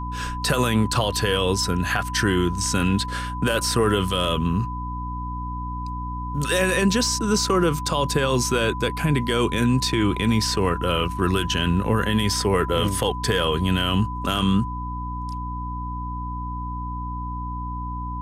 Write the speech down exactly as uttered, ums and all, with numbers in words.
telling tall tales and half-truths and that sort of, um, and, and just the sort of tall tales that, that kind of go into any sort of religion or any sort of mm. folk tale, you know? Um,